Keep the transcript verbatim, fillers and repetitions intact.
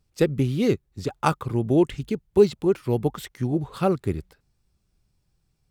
ژےٚ بیہیہِ زِ اکھ روبوٹ ہیٚکہ پٔزۍ پٲٹھۍ روبکس کیوب حل کٔرتھ؟